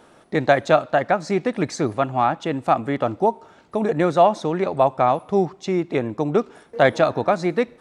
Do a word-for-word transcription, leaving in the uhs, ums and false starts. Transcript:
Tiền tài trợ tại các di tích lịch sử văn hóa trên phạm vi toàn quốc. Công điện nêu rõ số liệu báo cáo thu chi tiền công đức, tài trợ của các di tích